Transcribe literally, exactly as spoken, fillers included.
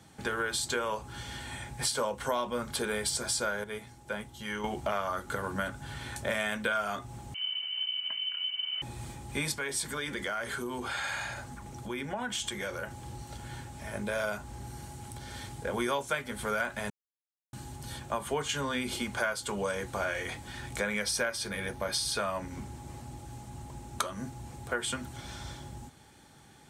there is still it's still a problem in today's society. Thank you, uh, government. And uh, he's basically the guy who we marched together, and uh, we all thank him for that. And unfortunately, he passed away by getting assassinated by some gun person.